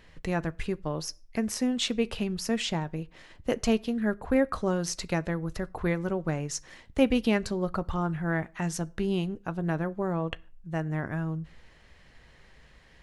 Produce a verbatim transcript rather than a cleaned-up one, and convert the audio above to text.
the other pupils, and soon she became so shabby that, taking her queer clothes together with her queer little ways, they began to look upon her as a being of another world than their own.